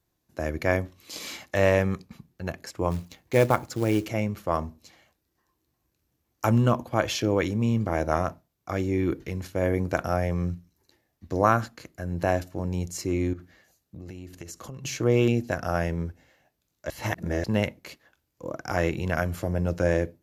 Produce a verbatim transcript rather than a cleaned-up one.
There we go. Um, the next one. Go back to where you came from. I'm not quite sure what you mean by that. Are you inferring that I'm black and therefore need to leave this country, that I'm ethnic, I, you know, I'm from another